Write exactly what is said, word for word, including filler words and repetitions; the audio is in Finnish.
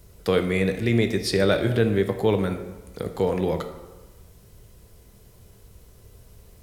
toimii limitit siellä yhdestä kolmeen koon luokka.